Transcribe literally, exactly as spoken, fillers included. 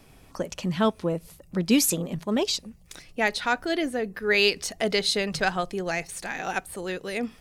Chocolate can help with reducing inflammation. Yeah, chocolate is a great addition to a healthy lifestyle. Absolutely.